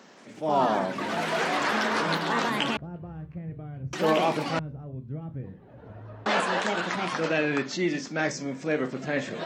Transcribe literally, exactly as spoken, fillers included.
Fuck. Bye-bye, candy bar at a store. Oftentimes I will drop it. So that the cheese is maximum flavor potential.